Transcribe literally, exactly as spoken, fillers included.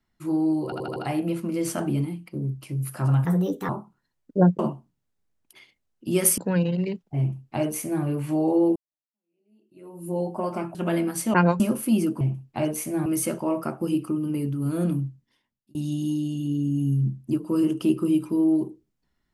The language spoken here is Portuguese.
vou. Aí minha família sabia, né? Que eu, que eu ficava na casa dele e tal. Bom, e assim, Com ele. é. Aí eu disse, não, eu vou. Eu vou colocar trabalhar em Maceió. Tava. Assim eu fiz. Eu, é. Aí eu disse, não, comecei a colocar currículo no meio do ano. E eu coloquei currículo